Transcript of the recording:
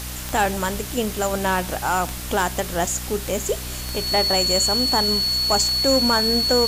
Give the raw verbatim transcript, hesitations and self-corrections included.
Third మంత్కి ఇంట్లో ఉన్న క్లాత్ డ్రెస్ కుట్టేసి ఇట్లా ట్రై చేసాం. తను ఫస్ట్ మంత్